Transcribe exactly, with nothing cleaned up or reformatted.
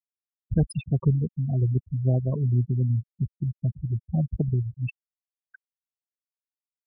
Plötzlich verkündeten alle Mitbewerber Uli gewinnen. Das ist natürlich kein Problem.